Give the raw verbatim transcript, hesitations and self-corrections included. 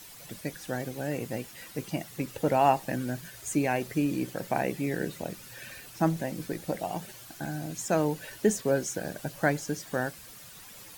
to fix right away. They they can't be put off in the C I P for five years like some things we put off. Uh, so this was a, a crisis for our